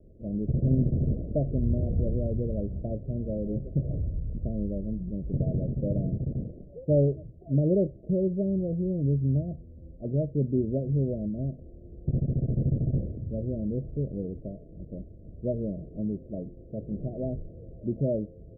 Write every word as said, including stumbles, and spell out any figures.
And this fucking map right here, I did it like five times already. I'm telling you guys, I'm just going to buy that shit on. So, my little kill zone right here in this map, I guess would be right here where I'm at. Right here on this shit. Wait, what's that? Okay. Right here on this, like, fucking cat rock. Because